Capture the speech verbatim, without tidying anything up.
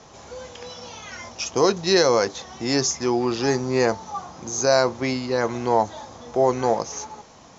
Что делать, если уже не завьялова понос?